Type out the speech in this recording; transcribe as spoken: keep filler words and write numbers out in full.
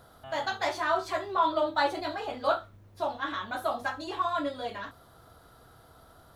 แต่ตั้งแต่เช้าฉันมองลงไปฉันยังไม่เห็นรถส่งอาหารมาส่งสักยี่ห้อนึงเลยนะ